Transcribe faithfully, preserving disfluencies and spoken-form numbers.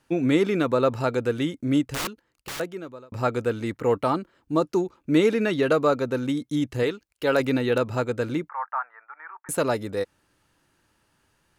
ಮೇಲಿನ ಬಲಭಾಗದಲ್ಲಿ ಮೀಥೈಲ್, ಕೆಳಗಿನ ಬಲಭಾಗದಲ್ಲಿ ಪ್ರೋಟಾನ್ ಮತ್ತು ಮೇಲಿನ ಎಡಭಾಗದಲ್ಲಿ ಈಥೈಲ್, ಕೆಳಗಿನ ಎಡಭಾಗದಲ್ಲಿ ಪ್ರೋಟಾನ್ ಎಂದು ನಿರೂಪಿಸಲಾಗಿದೆ.